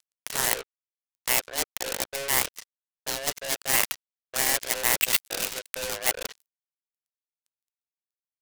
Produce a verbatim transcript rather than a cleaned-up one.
time, I have lived in living night, nor with regret, wherever majesty would be written.